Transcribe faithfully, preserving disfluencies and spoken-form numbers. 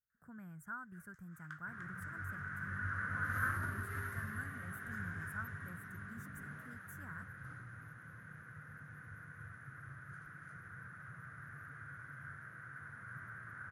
코메에서 미소 된장과 누룩 소금 세트, 맵스틱 전문 맵스틱몰에서 맵스틱 이십사 케이 치약,